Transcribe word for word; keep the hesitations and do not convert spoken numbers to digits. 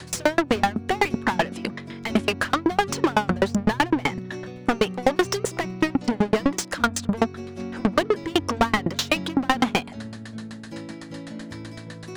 Sir, we are very proud of you, and if you come down tomorrow, there's not a man, from the oldest inspector to the youngest constable, who wouldn't be glad to shake you by the hand.